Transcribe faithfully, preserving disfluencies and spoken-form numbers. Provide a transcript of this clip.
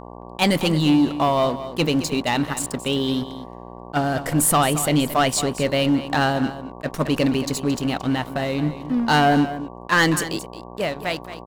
anything you are giving to them has to be uh, concise. Any advice you're giving, um, they're probably going to be just reading it on their phone. Um, and yeah, very, very